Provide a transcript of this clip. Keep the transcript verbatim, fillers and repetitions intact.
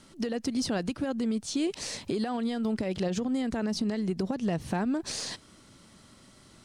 de l'atelier sur la découverte des métiers, et là en lien donc avec la Journée internationale des droits de la femme.